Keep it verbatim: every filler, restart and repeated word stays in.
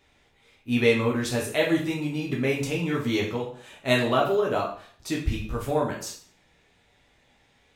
eBay Motors has everything you need to maintain your vehicle and level it up to peak performance.